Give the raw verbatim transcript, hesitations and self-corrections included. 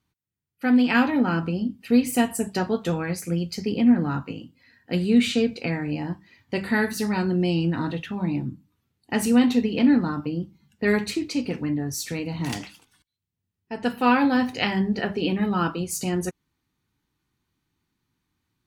From the outer lobby, three sets of double doors lead to the inner lobby, a U-shaped area that curves around the main auditorium. As you enter the inner lobby, there are two ticket windows straight ahead. At the far left end of the inner lobby stands a